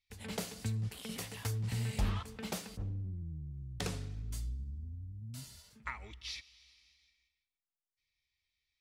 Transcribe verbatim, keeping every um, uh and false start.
Ouch.